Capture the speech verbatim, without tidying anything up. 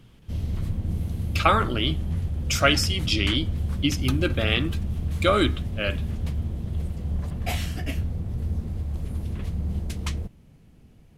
Currently, Tracy G is in the band Goad, Ed.